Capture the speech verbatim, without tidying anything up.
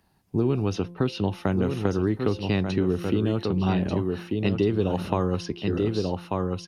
Lewin was a personal friend Lewin of Federico Cantu Rufino Tamayo and David Alfaro Siqueiros.